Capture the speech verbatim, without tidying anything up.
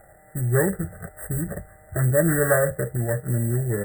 He wrote his sheet and then realized that he was in a new world.